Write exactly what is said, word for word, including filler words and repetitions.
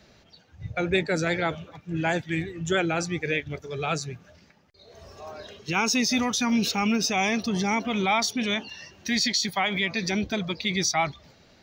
कल देखा जाएगा, आप अपनी लाइफ में जो है लाजमी करें एक मरतबा लाजमी। यहाँ से इसी रोड से हम सामने से आए हैं तो यहाँ पर लास्ट में जो है थ्री सिक्सटी फाइव गेट है जनतल बक्की के साथ।